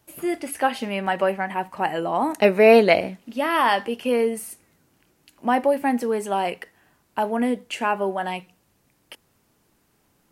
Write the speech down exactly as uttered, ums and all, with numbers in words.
This is a discussion me and my boyfriend have quite a lot. Oh, really? Yeah, because my boyfriend's always like, I want to travel when I